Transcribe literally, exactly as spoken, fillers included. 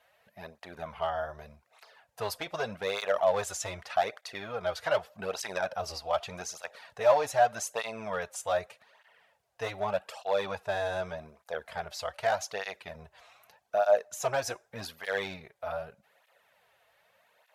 and do them harm. And those people that invade are always the same type too. And I was kind of noticing that as I was watching this. Is like they always have this thing where it's like they want to toy with them, and they're kind of sarcastic, and uh, sometimes it is very uh,